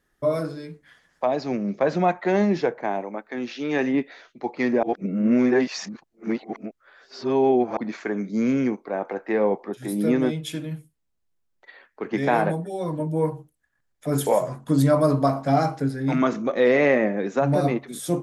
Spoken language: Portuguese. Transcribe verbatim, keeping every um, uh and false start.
Pode. Faz um, faz uma canja, cara, uma canjinha ali, um pouquinho de arroz, muito, muito, sou um pouco de franguinho para para ter a proteína, Justamente, né? porque, É cara, uma boa, uma boa. Faz, ó, cozinhar umas batatas aí. umas, é, uma exatamente,